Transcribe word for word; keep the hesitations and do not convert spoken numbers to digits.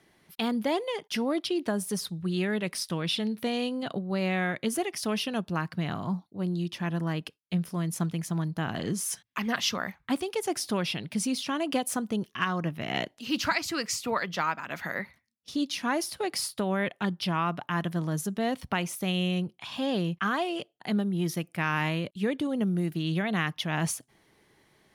And then Georgie does this weird extortion thing where is it extortion or blackmail when you try to like influence something someone does? I'm not sure. I think it's extortion because he's trying to get something out of it. He tries to extort a job out of her. He tries to extort a job out of Elizabeth by saying, hey, I am a music guy. You're doing a movie. You're an actress.